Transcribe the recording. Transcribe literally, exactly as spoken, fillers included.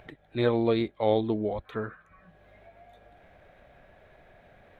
nearly all the water.